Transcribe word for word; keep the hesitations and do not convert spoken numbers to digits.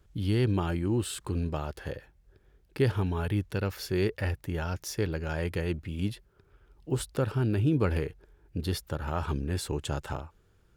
یہ مایوس کن بات ہے کہ ہماری طرف سے احتیاط سے لگائے گئے بیج اس طرح نہیں بڑھے جس طرح ہم نے سوچا تھا۔